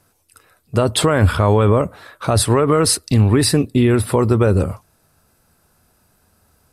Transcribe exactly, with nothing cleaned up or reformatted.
That trend, however, has reversed in recent years for the better.